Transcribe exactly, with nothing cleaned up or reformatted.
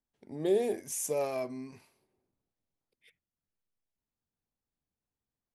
Mais ça,